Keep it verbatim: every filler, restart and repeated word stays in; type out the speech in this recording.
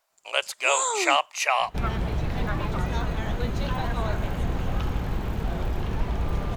Let's go chop chop.